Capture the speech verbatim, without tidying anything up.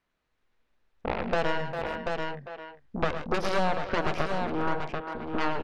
But this is all pretty much